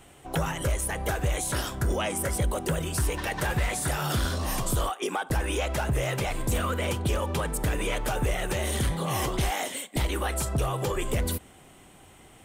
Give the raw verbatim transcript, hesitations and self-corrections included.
Kwalesa tabesha Waisa sheko tualishika tabesha So ima kabiye kabebe Until they kill God kabiye kabebe Hey, nari wachijobo we get